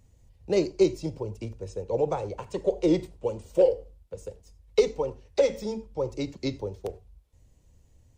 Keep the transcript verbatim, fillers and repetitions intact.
Na eighteen point eight percent. Omo buy article eight point four percent. eight point eighteen point eight to eight point four.